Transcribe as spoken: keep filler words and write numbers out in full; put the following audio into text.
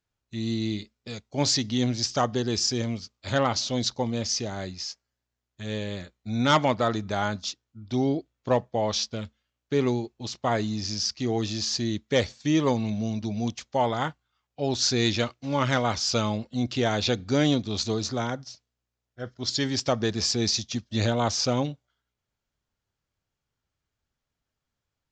e é, conseguirmos estabelecermos relações comerciais é, na modalidade do proposta pelos países que hoje se perfilam no mundo multipolar, ou seja, uma relação em que haja ganho dos dois lados. É possível estabelecer esse tipo de relação